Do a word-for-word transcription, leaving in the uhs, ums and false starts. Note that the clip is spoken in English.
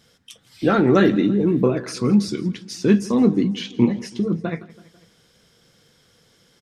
Young lady in black swimsuit sits on a beach next to a backpack.